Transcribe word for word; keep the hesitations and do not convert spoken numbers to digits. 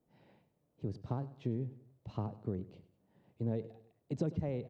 He was part Jew, part Greek. You know, it's okay